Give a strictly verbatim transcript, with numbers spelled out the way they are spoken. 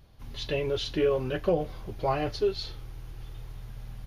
stainless steel nickel appliances.